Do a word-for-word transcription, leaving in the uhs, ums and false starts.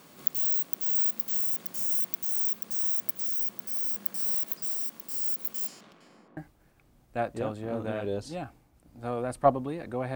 That tells yep, you that, it is. Yeah. So that's probably it. Go ahead.